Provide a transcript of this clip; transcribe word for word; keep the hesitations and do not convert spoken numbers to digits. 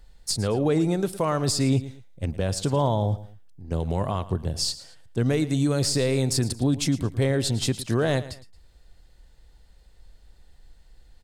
It's no waiting in the pharmacy, and best of all, no more awkwardness. They're made in the U S A, and since Blue Chew prepares and ships direct,